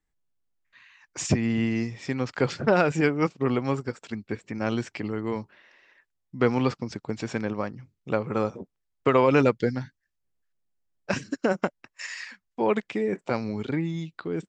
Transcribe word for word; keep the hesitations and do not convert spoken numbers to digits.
Sí, sí nos causa ciertos problemas gastrointestinales que luego vemos las consecuencias en el baño, la verdad. Pero vale la pena, porque está muy rico,